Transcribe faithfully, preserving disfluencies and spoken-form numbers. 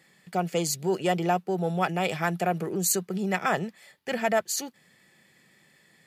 Akaun Facebook yang dilapor memuat naik hantaran berunsur penghinaan terhadap Sultan